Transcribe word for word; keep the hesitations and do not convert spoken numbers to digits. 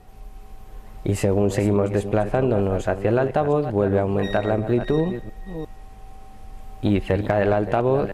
Y según seguimos desplazándonos hacia el altavoz, vuelve a aumentar la amplitud y cerca del altavoz